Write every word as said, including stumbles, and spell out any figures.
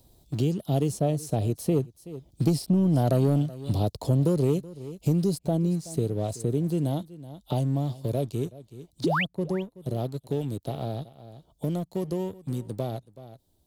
ᱜᱮᱞ ᱟᱨᱮᱥᱟᱭ ᱥᱟᱹᱦᱤᱛ ᱥᱮᱫ ᱵᱤᱥᱱᱩ ᱱᱟᱨᱟᱭᱚᱱ ᱵᱷᱟᱛᱠᱷᱚᱱᱰᱚ ᱨᱮ ᱦᱤᱱᱫᱩᱥᱛᱟᱱᱤ ᱥᱮᱨᱣᱟ ᱥᱮᱨᱮᱧ ᱨᱮᱱᱟᱜ ᱟᱭᱢᱟ ᱦᱚᱨᱟᱜᱮ ᱡᱟᱦᱟᱸ ᱠᱚᱫᱚ ᱨᱟᱜᱽ ᱠᱚ ᱢᱮᱛᱟᱜᱼᱟ, ᱚᱱᱟ ᱠᱚᱫᱚ ᱢᱤᱫ ᱵᱟᱨ